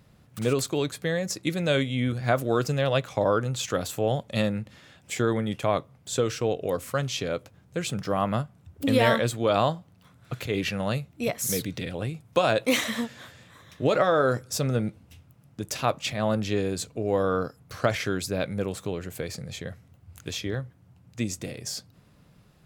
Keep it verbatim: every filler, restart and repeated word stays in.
middle school experience, even though you have words in there like hard and stressful, and I'm sure when you talk social or friendship, there's some drama in yeah. there as well, occasionally, yes, maybe daily. But what are some of the the top challenges or pressures that middle schoolers are facing this year? This year, these days.